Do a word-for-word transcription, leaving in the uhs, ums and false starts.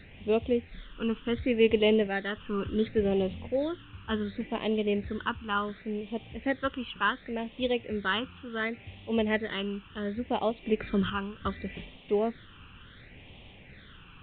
Wirklich. Und das Festivalgelände war dazu nicht besonders groß, also super angenehm zum Ablaufen. Es hat, es hat wirklich Spaß gemacht, direkt im Wald zu sein. Und man hatte einen äh, super Ausblick vom Hang auf das Dorf.